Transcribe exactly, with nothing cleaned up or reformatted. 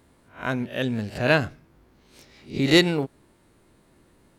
عن علم الكلام. He didn't